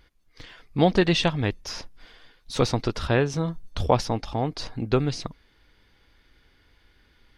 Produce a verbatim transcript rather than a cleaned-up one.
Montée des Charmettes, soixante-treize, trois cent trente Domessin